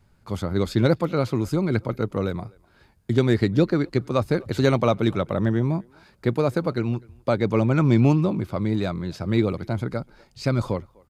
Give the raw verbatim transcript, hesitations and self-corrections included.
cosas. Digo, si no eres parte de la solución, eres parte del problema. Y yo me dije, ¿yo qué, qué puedo hacer? Eso ya no para la película, para mí mismo. ¿Qué puedo hacer para que, el, para que por lo menos mi mundo, mi familia, mis amigos, los que están cerca, sea mejor?